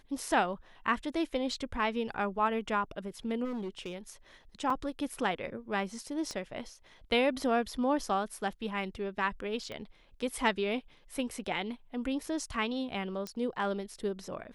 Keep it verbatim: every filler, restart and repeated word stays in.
And so, after they finish depriving our water drop of its mineral nutrients, the droplet gets lighter, rises to the surface, there absorbs more salts left behind through evaporation, gets heavier, sinks again, and brings those tiny animals new elements to absorb.